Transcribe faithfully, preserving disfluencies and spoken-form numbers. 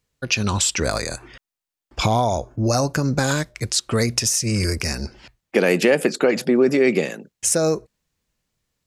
in Australia. Paul, welcome back. It's great to see you again. G'day, Jeff. It's great to be with you again. So